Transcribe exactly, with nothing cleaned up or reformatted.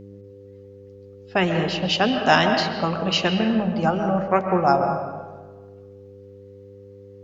Feia seixanta anys que el creixement mundial no reculava.